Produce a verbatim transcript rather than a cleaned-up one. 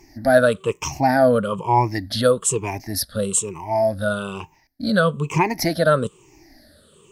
by like the cloud of all the jokes about this place and all the, you know, we kind of take it on the